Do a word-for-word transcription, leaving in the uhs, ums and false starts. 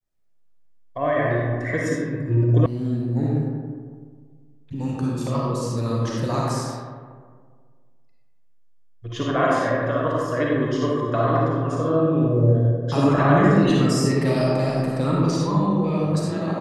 اه يعني تحس ان كل بتشوف العكس، يعني انت رحت الصعيد وشفت واتعاملت مثلا وشرب انا ما الحاجات دي. عملتش، بس ك... ك... ككلام بسمعه ب... بسمع لا